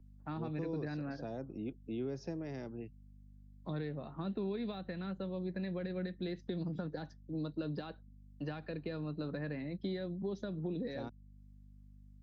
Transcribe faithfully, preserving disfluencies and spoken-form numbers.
हाँ हाँ, वो मेरे को तो ध्यान श- में आ रहा शायद यू, यूएसए में है अभी। है। अरे वाह, हाँ तो वही बात है ना, सब अब इतने बड़े बड़े प्लेस पे मतलब जा मतलब जा जा करके अब मतलब रह रहे हैं कि अब वो सब भूल गए अब।